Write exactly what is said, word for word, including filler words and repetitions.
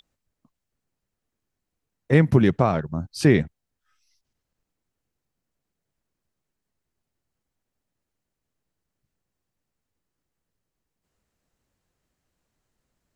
Empoli e Parma, sì.